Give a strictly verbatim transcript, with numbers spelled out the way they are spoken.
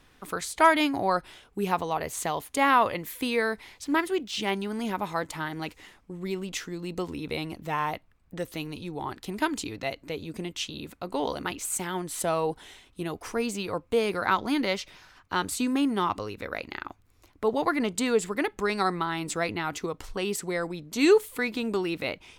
first starting, or we have a lot of self-doubt and fear. Sometimes we genuinely have a hard time like really truly believing that the thing that you want can come to you, that that you can achieve a goal. It might sound so, you know, crazy or big or outlandish, um, so you may not believe it right now. But what we're going to do is we're going to bring our minds right now to a place where we do freaking believe it.